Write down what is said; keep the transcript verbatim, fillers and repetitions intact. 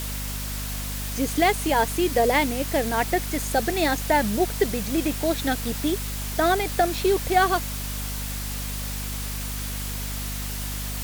जिसलै सियासी दलै ने कर्नाटक च सभनें आस्तै मुख्त बिजली दी घोशना कीती तां में तमशी उट्ठेआ हा।